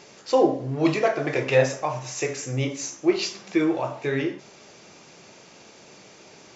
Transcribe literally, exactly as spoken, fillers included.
So, would you like to make a guess of the six needs? Which two or three?